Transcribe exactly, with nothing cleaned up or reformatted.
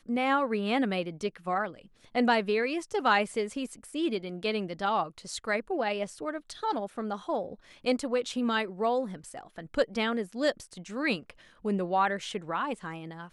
now reanimated Dick Varley, and by various devices he succeeded in getting the dog to scrape away a sort of tunnel from the hole into which he might roll himself and put down his lips to drink when the water should rise high enough.